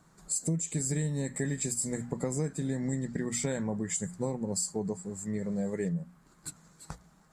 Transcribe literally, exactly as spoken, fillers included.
С точки зрения количественных показателей мы не превышаем обычных норм расходов в мирное время.